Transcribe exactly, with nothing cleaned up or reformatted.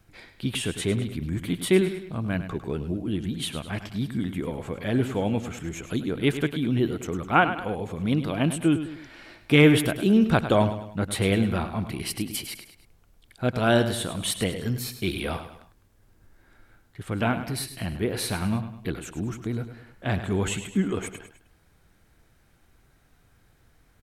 gik så temmelig gemytligt til, og man på godmodig vis var ret ligegyldig over for alle former for sløseri og eftergivenhed og tolerant over for mindre anstød, gaves der ingen pardon, når talen var om det æstetiske. Her drejede det sig om stadens ære. Det forlangtes af enhver sanger eller skuespiller, at han gjorde sit yderste.